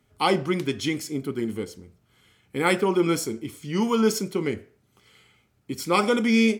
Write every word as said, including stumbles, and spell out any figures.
I bring the jinx into the investment. And I told them, listen, if you will listen to me, it's not going to be